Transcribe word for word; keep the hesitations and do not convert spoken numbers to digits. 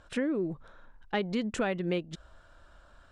True, I did try to make